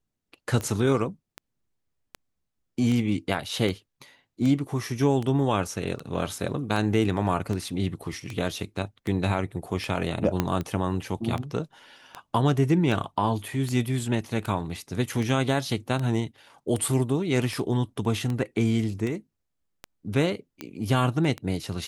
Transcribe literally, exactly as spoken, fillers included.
Katılıyorum. İyi bir ya şey iyi bir koşucu olduğumu varsayalım, varsayalım. Ben değilim ama arkadaşım iyi bir koşucu gerçekten. Günde her gün koşar yani. Ya, Bunun antrenmanını çok hı hı. yaptı. Ama dedim ya altı yüz yedi yüz metre kalmıştı ve çocuğa gerçekten hani oturdu, yarışı unuttu, başında eğildi ve yardım etmeye çalıştı.